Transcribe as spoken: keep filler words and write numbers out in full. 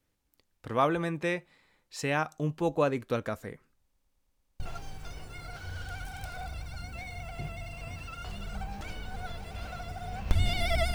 Probablemente sea un poco adicto al café.